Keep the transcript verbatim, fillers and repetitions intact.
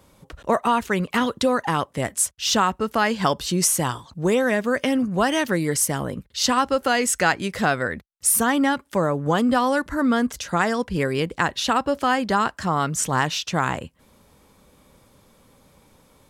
or offering outdoor outfits, Shopify helps you sell. Wherever and whatever you're selling, Shopify's got you covered. Sign up for a one dollar per month trial period at shopify.com slash try.